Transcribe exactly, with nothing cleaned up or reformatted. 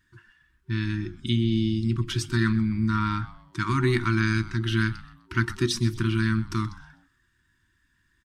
i nie poprzestają na teorii, ale także praktycznie wdrażają to